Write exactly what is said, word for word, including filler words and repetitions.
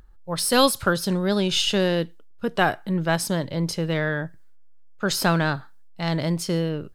or salesperson really should put that investment into their persona and into